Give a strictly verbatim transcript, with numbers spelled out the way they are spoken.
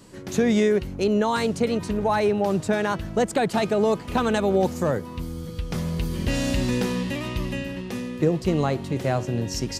to you in nine Teddington Way in Wantirna. Let's go take a look. Come and have a walk through. Built in late two thousand sixteen.